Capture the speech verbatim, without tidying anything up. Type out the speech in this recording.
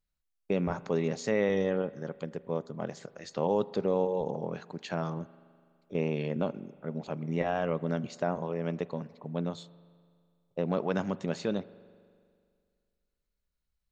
¿Qué más podría ser? De repente puedo tomar esto, esto otro, o he escuchado eh, ¿no? algún familiar o alguna amistad, obviamente con, con buenos, eh, mu- buenas motivaciones.